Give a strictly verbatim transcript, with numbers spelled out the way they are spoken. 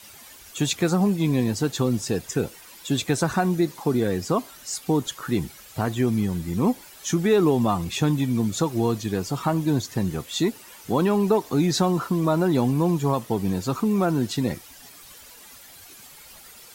주식회사 홍진경에서 전세트, 주식회사 한빛코리아에서 스포츠크림, 다지오 미용비누, 주비의 로망, 현진금속 워즐에서 항균스텐 접시, 원용덕 의성 흑마늘 영농조합법인에서 흑마늘 진액,